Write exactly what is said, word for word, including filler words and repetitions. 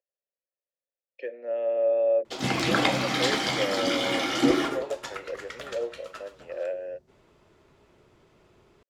كان بالنسبة لي أنا شايف آآ مجال شغلك هيبقى جميل أوي في ألمانيا.